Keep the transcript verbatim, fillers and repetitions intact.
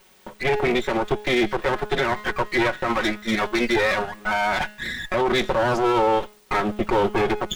e quindi siamo tutti, portiamo tutte le nostre coppie a San Valentino, quindi è un, è un ritrovo antico che